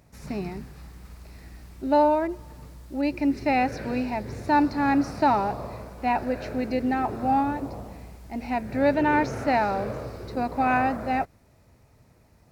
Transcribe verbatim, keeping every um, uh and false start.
sin. Lord, we confess we have sometimes sought that which we did not want and have driven ourselves to acquire that